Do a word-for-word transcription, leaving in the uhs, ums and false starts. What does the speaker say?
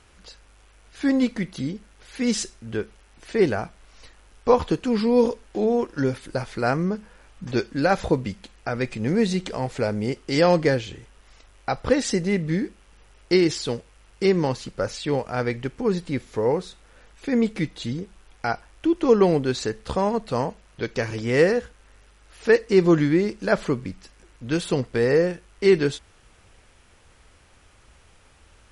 Funicuti, fils de Féla, porte toujours haut le, la flamme de l'afrobique avec une musique enflammée et engagée. Après ses débuts et son émancipation avec The Positive Force, Funicuti a, tout au long de ses trente ans de carrière, fait évoluer l'afrobeat de son père et de son